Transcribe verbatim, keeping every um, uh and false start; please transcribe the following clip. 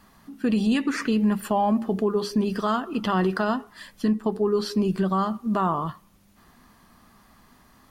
Für die hier beschriebene Form Populus nigra italica sind Populus nigra var.